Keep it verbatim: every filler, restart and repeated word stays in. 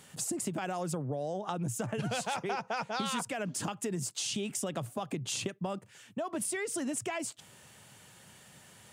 sixty-five dollars a roll on the side of the street. He's just got them tucked in his cheeks like a fucking chipmunk. No, but seriously, this guy's